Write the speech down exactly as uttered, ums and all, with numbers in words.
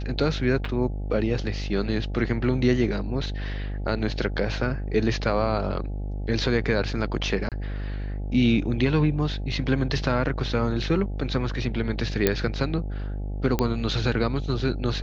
en toda su vida tuvo varias lesiones. Por ejemplo, un día llegamos a nuestra casa, él estaba, él solía quedarse en la cochera. Y un día lo vimos y simplemente estaba recostado en el suelo. Pensamos que simplemente estaría descansando, pero cuando nos acercamos nos, nos